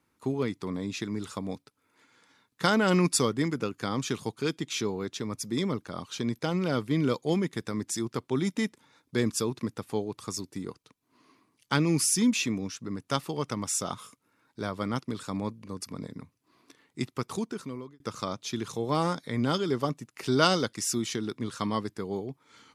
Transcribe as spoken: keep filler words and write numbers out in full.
כור העיתונאי של מלחמות. כאן אנו צועדים בדרכם של חוקרי תקשורת שמצביעים על כך שניתן להבין לעומק את המציאות הפוליטית באמצעות מטאפורות חזותיות. אנו עושים שימוש במטאפורת המסך להבנת מלחמות בנות זמננו. התפתחות טכנולוגית אחת שלכאורה אינה רלוונטית כלל לכיסוי של מלחמה וטרור,